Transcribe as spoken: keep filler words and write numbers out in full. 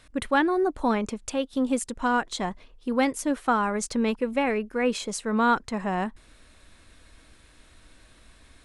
But when on the point of taking his departure, he went so far as to make a very gracious remark to her.